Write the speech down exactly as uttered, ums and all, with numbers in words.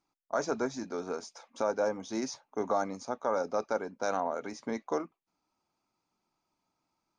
Asja tõsidusest saadi aimu siis, kui Kaanin Sakala ja Tatari tänava ristmikul